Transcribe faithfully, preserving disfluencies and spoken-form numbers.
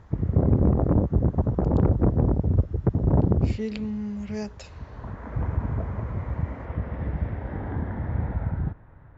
фильм рэд